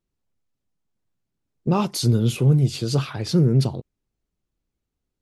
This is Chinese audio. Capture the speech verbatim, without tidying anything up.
那只能说你其实还是能找。